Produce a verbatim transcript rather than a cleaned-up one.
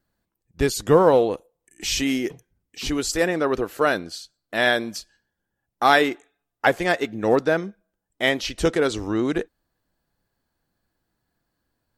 this girl, she she was standing there with her friends, and I I think I ignored them, and she took it as rude.